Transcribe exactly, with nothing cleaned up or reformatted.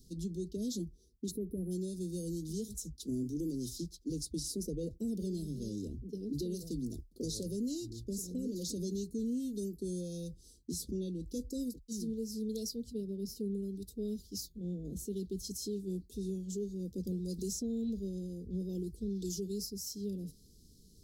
du bocage, Michel Caranov et Véronique Wirth, qui ont un boulot magnifique. L'exposition s'appelle Arbre et Merveille, dialogue féminin. La Chavanais qui passera, mais la Chavanais est connue, donc euh, ils seront là le quatorze. Les illuminations qu'il va y avoir aussi au Moulin Butoir, qui seront assez répétitives plusieurs jours pendant le mois de décembre. On va voir le conte de Joris aussi à la fin.